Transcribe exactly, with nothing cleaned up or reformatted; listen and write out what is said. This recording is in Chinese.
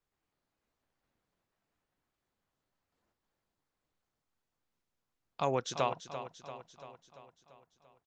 啊，我知道。